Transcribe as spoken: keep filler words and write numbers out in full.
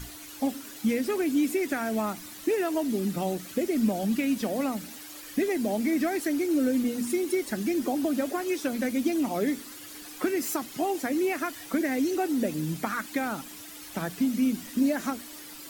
哦，耶穌嘅意思就係話呢兩個門徒，你哋忘記咗啦，你哋忘記咗喺聖經裏面先知曾經講過有關於上帝嘅應許，佢哋suppose喺呢一刻佢哋係應該明白噶，但係偏偏呢一刻